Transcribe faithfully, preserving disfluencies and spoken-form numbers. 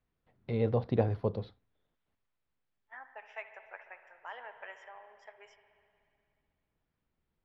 Eh, dos tiras de fotos. Ah, perfecto, perfecto. Vale, me parece un servicio.